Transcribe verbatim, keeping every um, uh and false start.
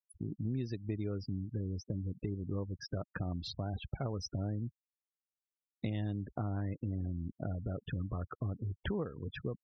music videos and various things at davidrovics.com slash Palestine. And I am uh, about to embark on a tour, which will